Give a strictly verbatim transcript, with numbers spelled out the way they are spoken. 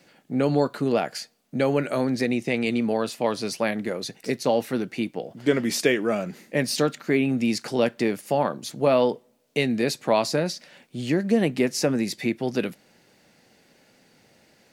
No more kulaks. No one owns anything anymore as far as this land goes. It's all for the people. It's going to be state run. And starts creating these collective farms. Well, in this process, you're going to get some of these people that have